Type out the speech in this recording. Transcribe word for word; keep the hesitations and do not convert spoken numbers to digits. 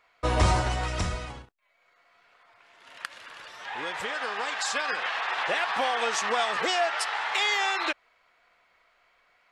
Revere to right center. That ball is well hit.